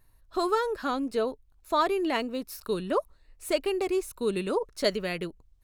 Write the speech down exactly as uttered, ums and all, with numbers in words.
Huang Hong Zhou foreign language స్కూల్లో secondary స్కూలులో చదివాడు.